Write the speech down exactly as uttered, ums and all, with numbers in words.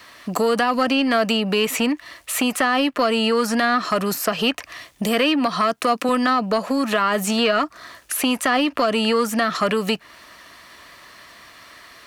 गोदावरी नदी बेसिन सिँचाइ परियोजनाहरूसहित धेरै महत्त्वपूर्ण बहुराज्यीय सिँचाइ परियोजनाहरू विकसित